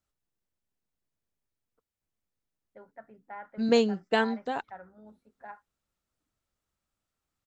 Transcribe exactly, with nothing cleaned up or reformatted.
¿Te gusta pintar? ¿Te Me gusta cantar, encanta, escuchar música?